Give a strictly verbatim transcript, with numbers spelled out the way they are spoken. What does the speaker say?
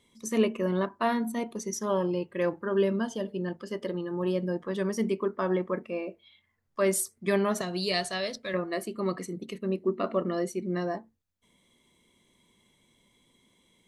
pues se le quedó en la panza y pues eso le creó problemas y al final pues se terminó muriendo y pues yo me sentí culpable porque pues yo no sabía, ¿sabes? Pero aún así como que sentí que fue mi culpa por no decir nada.